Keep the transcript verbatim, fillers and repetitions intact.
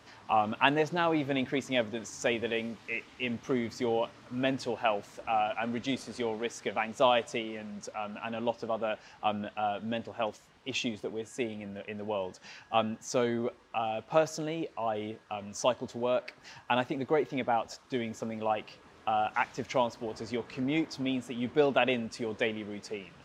Um, and there's now even increasing evidence to say that in, it improves your mental health uh, and reduces your risk of anxiety and, um, and a lot of other um, uh, mental health issues that we're seeing in the, in the world. Um, so uh, personally, I um, cycle to work, and I think the great thing about doing something like uh, active transport as your commute means that you build that into your daily routine.